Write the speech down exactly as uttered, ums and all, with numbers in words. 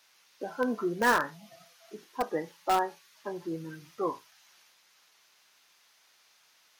The Hungry Man is published by Hungry Man Books.